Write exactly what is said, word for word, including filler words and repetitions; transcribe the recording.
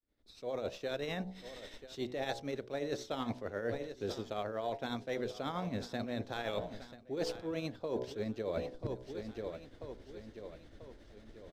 sort of shut in. She asked me to play this song for her. This is her all-time favorite song, and it's simply entitled Whispering Hope. So enjoy. Hope, so enjoy. Hope, so enjoy.